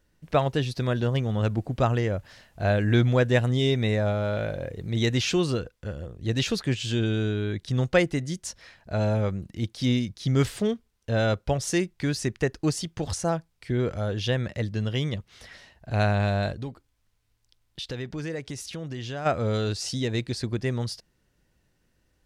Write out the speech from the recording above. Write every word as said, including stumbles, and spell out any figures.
Parenthèse justement, Elden Ring, on en a beaucoup parlé euh, euh, le mois dernier, mais euh, mais il y a des choses, euh, il y a des choses que je, qui n'ont pas été dites euh, et qui qui me font euh, penser que c'est peut-être aussi pour ça que euh, j'aime Elden Ring. Euh, donc, je t'avais posé la question déjà euh, s'il y avait que ce côté Monster